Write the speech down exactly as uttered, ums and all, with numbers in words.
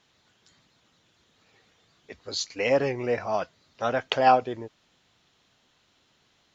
It was glaringly hot, not a cloud in it.